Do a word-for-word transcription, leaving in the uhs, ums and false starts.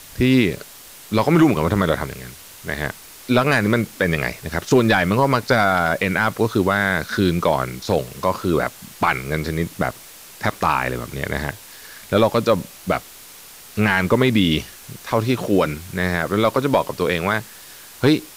ที่เราก็ไม่รู้เหมือนกันว่าทำไมเราทำอย่างนั้นนะฮะแล้วงานนี้มันเป็นยังไงนะครับส่วนใหญ่มันก็มักจะ end up ก็คือว่าคืนก่อนส่งก็คือแบบปั่นกันชนิดแบบแทบตายเลยแบบนี้นะฮะแล้วเราก็จะแบบงานก็ไม่ดีเท่าที่ควรนะครับแล้วเราก็จะบอกกับตัวเองว่าเฮ้ย